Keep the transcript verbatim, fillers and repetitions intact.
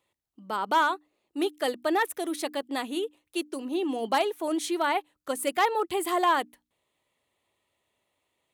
बाबा, मी कल्पनाच करू शकत नाही की तुम्ही मोबाईल फोनशिवाय कसे काय मोठे झालात?